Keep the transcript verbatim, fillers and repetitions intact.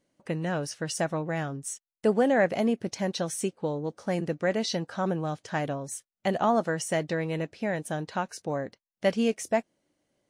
knows for several rounds. The winner of any potential sequel will claim the British and Commonwealth titles, and Oliver said during an appearance on TalkSport that he expects